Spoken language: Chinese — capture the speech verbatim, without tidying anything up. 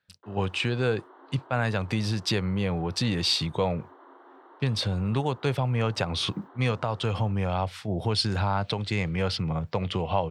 我觉得一般来讲，第一次见面，我自己的习惯变成，如果对方没有讲述，没有到最后没有要付，或是他中间也没有什么动作的话，